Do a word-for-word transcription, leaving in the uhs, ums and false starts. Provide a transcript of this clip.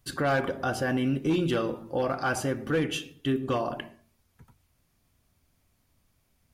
Described as an angel or as a bridge to God.